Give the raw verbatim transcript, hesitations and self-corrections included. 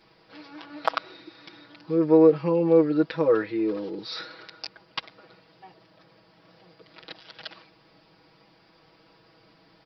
Oval at home over the Tar Heels.